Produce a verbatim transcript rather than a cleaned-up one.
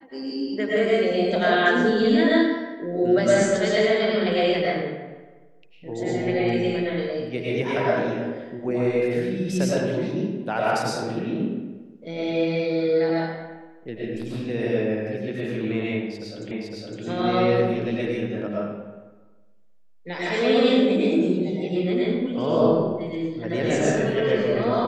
ده بجد بتبقى قاعدين هنا وبس، مفيهاش اي حاجات تانية، مفيهاش اي حاجات اوه. تانية غير العيد. دي دي حقيقة. وفي سانتوريني، انت عارفة سانتوريني؟ إيه لا. دي اللي دي اللي في اليونان. سانتوريني سانتوريني اللي هي اه جميلة جدا بقى. لا، حلوة جدا، اليونان اليونان كل اه، شيء، مليانة الأماكن سياحية حلوة.